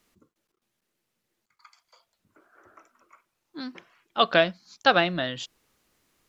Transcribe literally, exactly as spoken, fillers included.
Hum, ok, está bem, mas